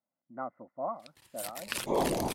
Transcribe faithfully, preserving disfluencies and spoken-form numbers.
Not so far, said I.